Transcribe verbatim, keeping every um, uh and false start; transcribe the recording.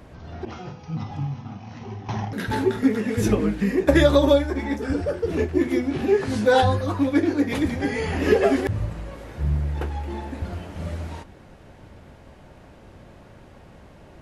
Sorry. Ay, ako ba ito? Nagdakot ako ba ito?